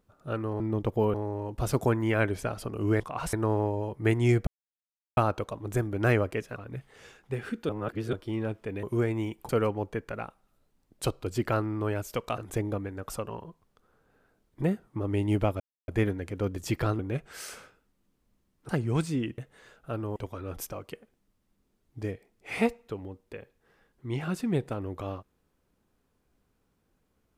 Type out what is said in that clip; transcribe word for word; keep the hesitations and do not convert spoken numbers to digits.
あののところパソコンにあるさ、その上のメニューバーとかも全部ないわけじゃんね。でふとが気になってね、上にそれを持ってったらちょっと時間のやつとか全画面なんかそのね、まあ、メニューバーが出るんだけど、で時間ねよじねあのとかなってたわけで、へっと思って見始めたのが